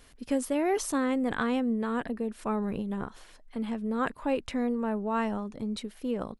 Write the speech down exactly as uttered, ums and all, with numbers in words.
because they're a sign that I am not a good farmer enough and have not quite turned my wild into field.